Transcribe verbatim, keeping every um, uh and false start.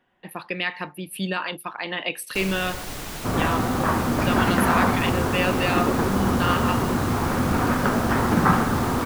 einfach gemerkt habe, wie viele einfach eine extreme, ja, wie soll man das sagen, eine sehr, sehr